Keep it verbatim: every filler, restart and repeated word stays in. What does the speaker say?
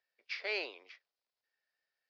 change